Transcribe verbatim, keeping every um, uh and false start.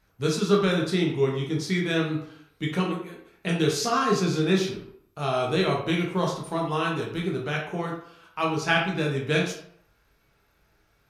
This is a better team, Gordon. You can see them becoming, and their size is an issue. Uh, they are big across the front line. They're big in the backcourt. I was happy that they benched